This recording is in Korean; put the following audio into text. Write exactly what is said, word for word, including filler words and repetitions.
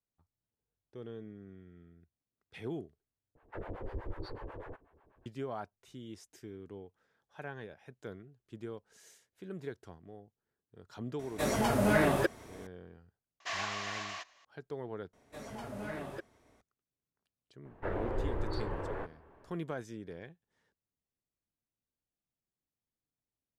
또는 배우, 비디오 아티스트로 활약했던 비디오 필름 디렉터, 뭐 감독으로 예, 다양한 활동을 벌였. 좀 멀티 엔터테인먼트, 예. 토니 바질의